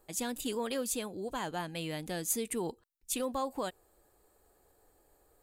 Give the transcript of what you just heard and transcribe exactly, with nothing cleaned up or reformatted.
将提供六千五百万美元的资助，其中包括